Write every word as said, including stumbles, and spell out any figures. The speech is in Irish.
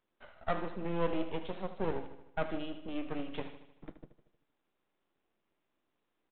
agus nuaí ide hasú a bhí ní bríide.